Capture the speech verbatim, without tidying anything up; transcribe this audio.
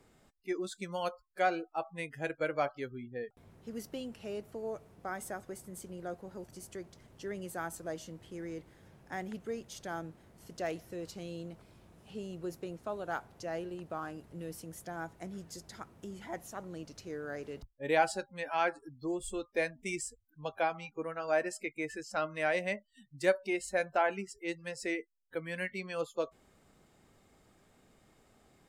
कि उसकी मौत कल अपने घर पर वाक़या हुई है। He was being cared for by South Western Sydney Local Health District during his isolation period, and he'd reached um, for day thirteen. He was being followed up daily by nursing staff, and he just he had suddenly deteriorated. रियासत में आज दो सौ तैंतीस मकामी corona virus के cases सामने आए हैं, जबकि सैंतालीस इनमें से कम्युनिटी में उस वक्त